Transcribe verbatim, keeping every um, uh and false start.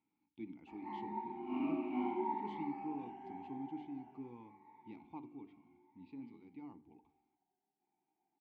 对你来说也是 OK 的。这是一个怎么说呢？这是一个演化的过程。你现在走在第二步了。